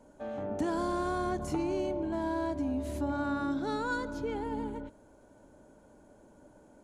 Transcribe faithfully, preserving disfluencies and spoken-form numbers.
dát jim mladý fátě.